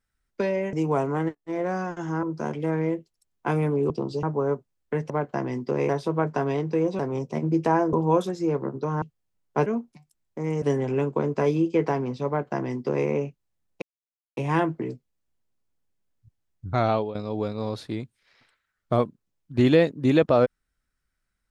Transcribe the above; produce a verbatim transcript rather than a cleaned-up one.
Pero de igual manera, ajá, darle a ver a mi amigo, entonces a poder prestar apartamento, ir a su apartamento y eso también está invitado, José, si de pronto, ajá, pero eh, tenerlo en cuenta allí, que también su apartamento es, es amplio. Ah, bueno, bueno, sí. Ah, dile, dile para